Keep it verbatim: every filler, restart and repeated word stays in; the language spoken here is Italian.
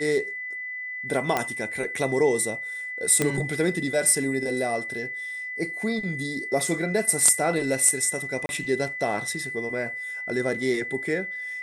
drammatica, cr- clamorosa, eh, sono Mm. completamente diverse le une dalle altre. E quindi la sua grandezza sta nell'essere stato capace di adattarsi, secondo me, alle varie epoche